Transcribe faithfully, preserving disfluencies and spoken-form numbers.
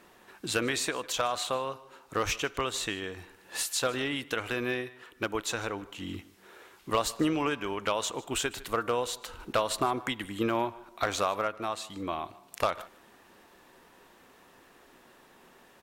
Zemi si otřásal, rozštěpil si ji, scel její trhliny, neboť se hroutí. Vlastnímu lidu dal okusit tvrdost, dal s nám pít víno, až závrat nás jímá. Tak.